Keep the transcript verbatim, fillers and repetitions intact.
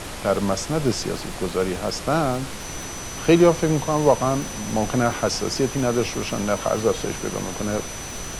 در مسند سیاستگذاری هستند، خیلی ها فکر میکنن واقعا ممکنه حساسیتی نداشته باشن، نرخ ارز افزایش پیدا میکنه،